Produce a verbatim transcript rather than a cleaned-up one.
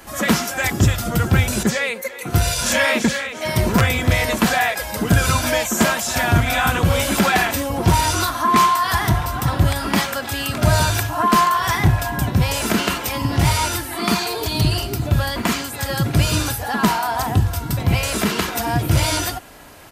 Say she stack chips for the rainy day. Jay, Rain Man is back with Little Miss Sunshine. Rihanna, where you at? You have my heart, and we'll never be worlds apart. Maybe in magazines, but you still be my star.